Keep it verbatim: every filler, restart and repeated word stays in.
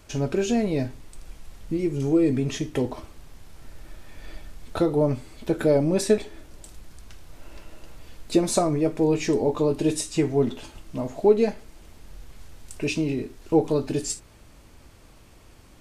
напряжение и вдвое меньший ток. Как вам такая мысль? Тем самым я получу около тридцати вольт на входе, точнее около тридцати.